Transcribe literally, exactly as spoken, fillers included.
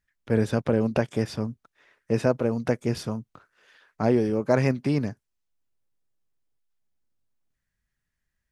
Pero esas preguntas, ¿qué son? Esas preguntas, ¿qué son? Ah, yo digo que Argentina.